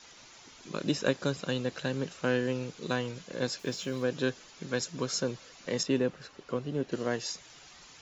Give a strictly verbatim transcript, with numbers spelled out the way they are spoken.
But these icons are in the climate firing line as extreme weather events worsen and sea levels continue to rise.